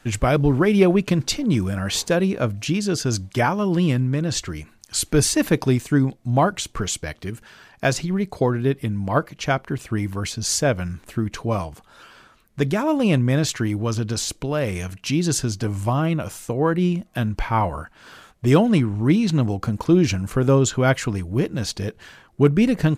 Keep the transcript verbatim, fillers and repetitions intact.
Bible Radio, we continue in our study of Jesus' Galilean ministry, specifically through Mark's perspective, as he recorded it in Mark chapter three, verses seven through twelve. The Galilean ministry was a display of Jesus' divine authority and power. The only reasonable conclusion for those who actually witnessed it would be to conclude